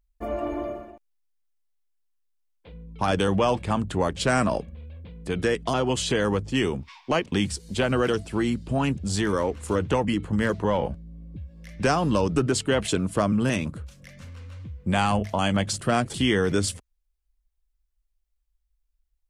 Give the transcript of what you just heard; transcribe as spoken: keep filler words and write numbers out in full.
Hi there, welcome to our channel. Today I will share with you LightLeaks Generator three point oh for Adobe Premiere Pro. Download the description from link. Now I'm extract here this